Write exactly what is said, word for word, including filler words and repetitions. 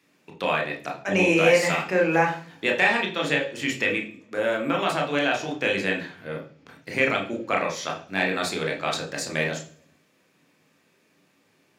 polttoainetta kuluttaessaan. Niin, kyllä. Ja tämähän nyt on se systeemi. Me ollaan saatu elää suhteellisen herran kukkarossa näiden asioiden kanssa tässä meidän